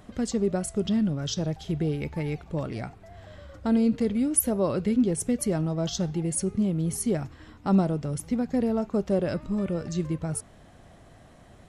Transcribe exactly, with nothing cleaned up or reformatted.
pačevi Basko-Dženova Šarakhibe Kajekpolia. A na intervju savo dengje specijalno vaša divesutnije misija, a maro dostива karela kotar poro dživdi pas.